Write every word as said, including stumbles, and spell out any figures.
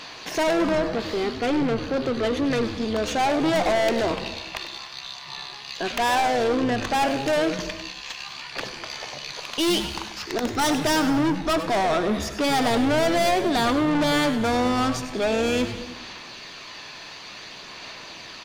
Sauro, porque acá hay una foto, parece un anquilosaurio o no. Acá en una parte. Y nos falta muy poco. Nos queda la nueve, la una, dos, tres.